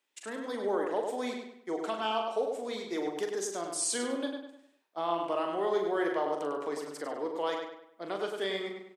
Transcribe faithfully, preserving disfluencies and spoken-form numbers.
Extremely worried. Hopefully it will come out. Hopefully they will get this done soon. Um, but I'm really worried about what the replacement's going to look like. Another thing